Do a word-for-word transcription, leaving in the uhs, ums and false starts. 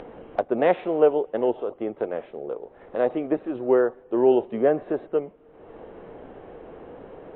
at the national level and also at the international level. And I think this is where the role of the U N system